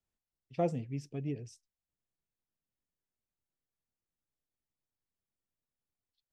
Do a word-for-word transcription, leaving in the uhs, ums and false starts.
Ich weiß nicht, wie es bei dir ist.